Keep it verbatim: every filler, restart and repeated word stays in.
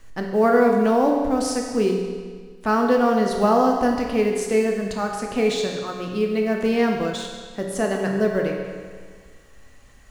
An order of nolle prosequi, founded on his well-authenticated state of intoxication on the evening of the ambush, had set him at liberty.